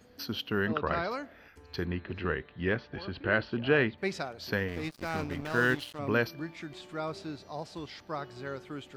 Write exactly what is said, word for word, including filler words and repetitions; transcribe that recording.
Sister in Hello, Christ, Tyler. Tanika Drake. Yes, this is Pastor Jay saying, you're going to be encouraged, blessed. Richard Strauss's also Sprach Zarathustra.